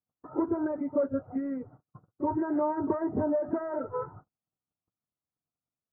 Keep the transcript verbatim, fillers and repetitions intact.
कुचलने की कोशिश की। तुमने नॉन बॉयज से लेकर